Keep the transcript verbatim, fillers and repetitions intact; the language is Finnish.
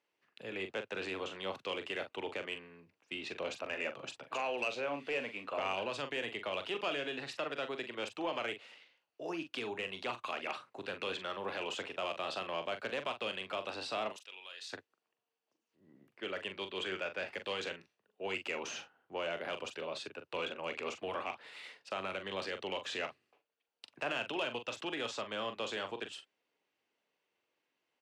Eli Petteri Sihvosen johto oli kirjattu lukemin viisitoista neljätoista. Kaula se on pienikin kaula. Kaula se on pienikin kaula. Kilpailijoiden lisäksi tarvitaan kuitenkin myös tuomari, oikeuden jakaja, kuten toisinaan urheilussakin tavataan sanoa. Vaikka debatoinnin kaltaisessa arvostelulajissa kylläkin tuntuu siltä, että ehkä toisen oikeus voi aika helposti olla sitten toisen oikeusmurha. Saa nähdä millaisia tuloksia tänään tulee, mutta studiossamme on tosiaan Footage